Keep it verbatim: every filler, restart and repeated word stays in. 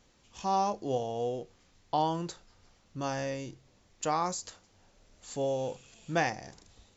How aren't my just for me?